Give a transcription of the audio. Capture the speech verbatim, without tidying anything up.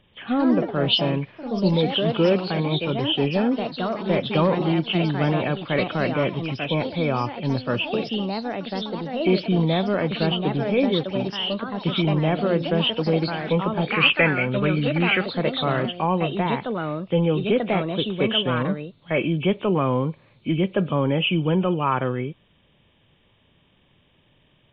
Become the person who makes good financial decisions that don't lead to you running up credit card debt that you can't pay off in the first place. If you never address the behavior, if you never address the behavior piece, if you never address the way that you think about your spending, the way you use your credit cards, all of that, then you'll get that quick fix thing, right? You get the loan, you get the bonus, you win the lottery.